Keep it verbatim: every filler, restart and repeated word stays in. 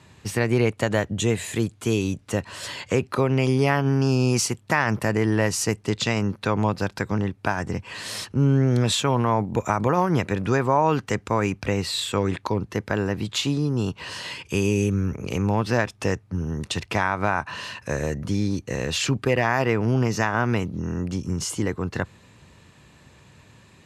Sarà diretta da Jeffrey Tate. Ecco, negli anni settanta del Settecento, Mozart con il padre, mm, sono a Bologna per due volte, poi presso il conte Pallavicini, e, e Mozart mm, cercava eh, di eh, superare un esame di, in stile contrappunto